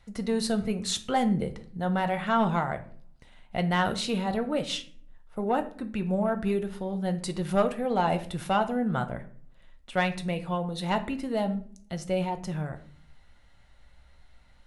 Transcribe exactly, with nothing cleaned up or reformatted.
to do something splendid, no matter how hard. And now she had her wish. For what could be more beautiful than to devote her life to father and mother, trying to make home as happy to them as they had to her.